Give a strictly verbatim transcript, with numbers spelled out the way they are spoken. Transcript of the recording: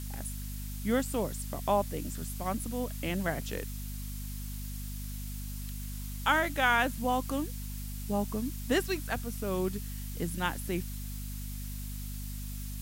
your source for all things responsible and ratchet. All right, guys, welcome. Welcome. This week's episode is not safe